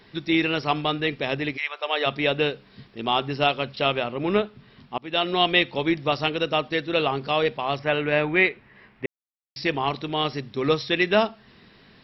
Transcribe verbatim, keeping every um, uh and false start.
තීරණ සම්බන්ධයෙන් පැහැදිලි කිරීම තමයි අපි අද මේ මාධ්‍ය සාකච්ඡාවේ අරමුණ. අපි දන්නවා මේ කොවිඩ් වසංගත තත්ත්වය තුළ ලංකාවේ පාසල් වැව්වේ මාර්තු මාසේ දොළොස් වෙනිදා